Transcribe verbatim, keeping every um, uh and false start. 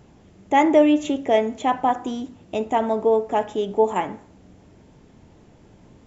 Tandoori Chicken Chapati and Tamago Kake Gohan